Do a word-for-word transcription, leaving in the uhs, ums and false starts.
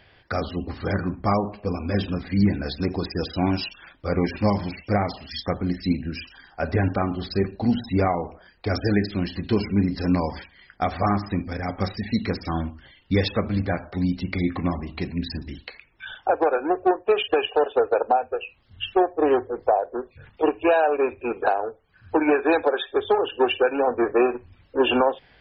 Caso o Governo paute pela mesma via nas negociações para os novos prazos estabelecidos, adiantando ser crucial que as eleições de dois mil e dezanove avancem para a pacificação e a estabilidade política e económica de Moçambique. Agora, no contexto das Forças Armadas, estou preocupado porque há lentidão. Por exemplo, as pessoas gostariam de ver os nossos